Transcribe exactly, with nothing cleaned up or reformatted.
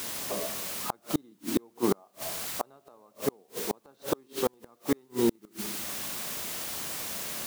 はっきり言っておくが、あなたは今日私と一緒に楽園にいる。